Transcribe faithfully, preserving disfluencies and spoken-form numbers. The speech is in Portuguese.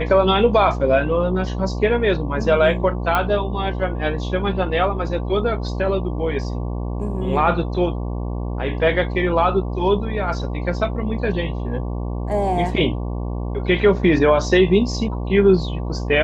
que ela não é no bafo, ela é no, na churrasqueira mesmo, mas ela é cortada uma janela, a gente chama janela, mas é toda a costela do boi, assim, uhum. um lado todo. Aí pega aquele lado todo e assa, tem que assar para muita gente, né? É. Enfim, o que que eu fiz? Eu assei vinte e cinco quilos de costela.